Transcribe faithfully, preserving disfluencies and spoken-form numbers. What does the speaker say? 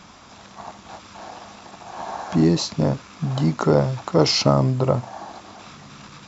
песня дикая кошандра